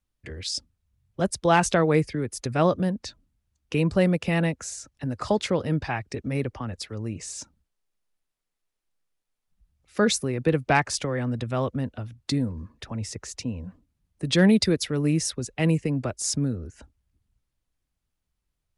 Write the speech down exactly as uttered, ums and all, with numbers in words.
Let's blast our way through its development, gameplay mechanics, and the cultural impact it made upon its release. Firstly, a bit of backstory on the development of Doom twenty sixteen. The journey to its release was anything but smooth.